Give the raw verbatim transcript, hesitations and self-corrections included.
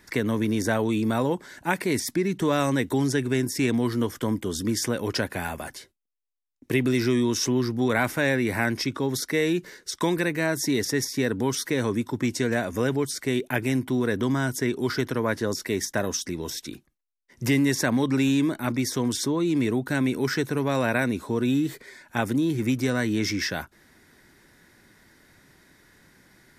Noviny zaujímalo, aké spirituálne konzekvencie možno v tomto zmysle očakávať. Približujú službu Rafaeli Hančikovskej z Kongregácie sestier Božského vykupiteľa v Levočskej agentúre domácej ošetrovateľskej starostlivosti. Denne sa modlím, aby som svojimi rukami ošetrovala rany chorých a v nich videla Ježiša.